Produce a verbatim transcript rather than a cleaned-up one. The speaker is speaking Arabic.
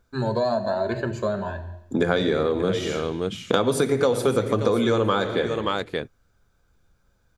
الموضوع بقى رخم شويه معايا. دي حقيقة دي مش حقيقة مش يعني بص كيكه وصفتك، فانت قول لي وانا معاك يعني.